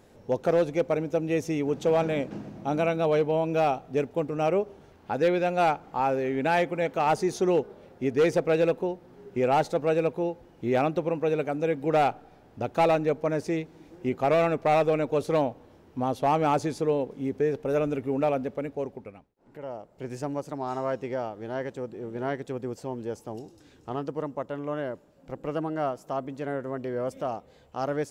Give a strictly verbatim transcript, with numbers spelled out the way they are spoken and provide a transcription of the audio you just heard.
ఒక్కరోజుకే పరిమితం చేసి ఈ ఉత్సవాల్ని అంగరంగ వైభవంగా జరుపుకుంటున్నారు. అదేవిధంగా ఆ వినాయకుని యొక్క ఆశీస్సులు ఈ దేశ ప్రజలకు, ఈ రాష్ట్ర ప్రజలకు, ఈ అనంతపురం ప్రజలకు అందరికీ కూడా దక్కాలని చెప్పనేసి ఈ కరోనాను ప్రారంభం కోసం మా స్వామి ఆశీస్సులు ఈ ప్రజలందరికీ ఉండాలని చెప్పని కోరుకుంటున్నాం. ఇక్కడ ప్రతి సంవత్సరం ఆనవాయితీగా వినాయక చవితి వినాయక చవితి ఉత్సవం చేస్తాము. అనంతపురం పట్టణంలోనే ప్రప్రథమంగా స్థాపించినటువంటి వ్యవస్థ ఆర్ఎస్